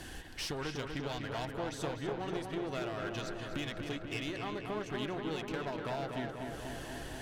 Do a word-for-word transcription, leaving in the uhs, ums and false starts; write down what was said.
shortage of people on the golf course. So if you're one of these people that are just being a complete idiot on the course where you don't really care about golf, you